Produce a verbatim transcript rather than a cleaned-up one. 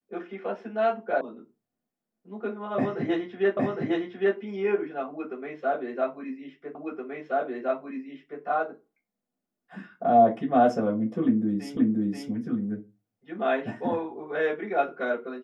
Eu fiquei fascinado, cara. Mano. Nunca vi uma lavanda. E a gente via, e a gente via pinheiros na rua também, sabe? As arvorezinhas espetadas também, sabe? As arvorezinhas espetadas. Ah, que massa, velho. Muito lindo isso, Sim, lindo isso, sim. Muito lindo. Demais. Bom, eu- eu- é, obrigado, cara, pela